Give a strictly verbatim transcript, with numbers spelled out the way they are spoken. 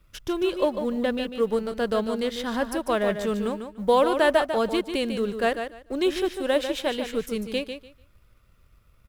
দুষ্টুমি ও গুন্ডামির প্রবণতা দমনের সাহায্য করার জন্য বড় দাদা অজিত তেন্ডুলকর উনিশশো চুরাশি সালে শচীনকে